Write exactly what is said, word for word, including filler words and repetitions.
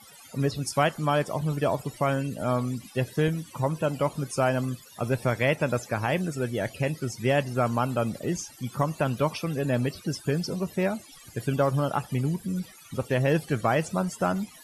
Und mir ist beim zweiten Mal jetzt auch nur wieder aufgefallen, ähm, der Film kommt dann doch mit seinem, also er verrät dann das Geheimnis oder die Erkenntnis, wer dieser Mann dann ist, die kommt dann doch schon in der Mitte des Films ungefähr. Der Film dauert hundertacht Minuten und auf der Hälfte weiß man es dann.